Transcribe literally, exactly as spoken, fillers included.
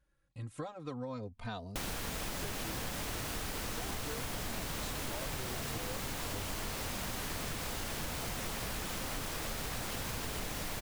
In front of the royal palace,